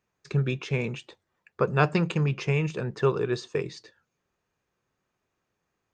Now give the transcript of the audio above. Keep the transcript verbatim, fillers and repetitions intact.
can be changed, but nothing can be changed until it is faced.